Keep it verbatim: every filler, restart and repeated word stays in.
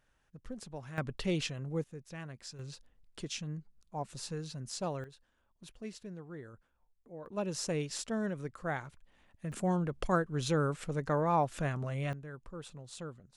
The principal habitation, with its annexes, kitchen, offices, and cellars, was placed in the rear, or let us say stern of the craft, and formed a part reserved for the Garral family and their personal servants.